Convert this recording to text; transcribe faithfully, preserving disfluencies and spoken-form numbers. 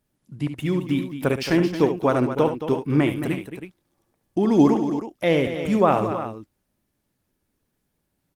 di più di trecentoquarantotto metri, Uluru è più alto